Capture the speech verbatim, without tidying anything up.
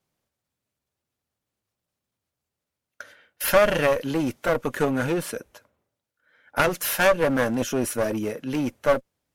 Färre litar på kungahuset. Allt färre människor i Sverige litar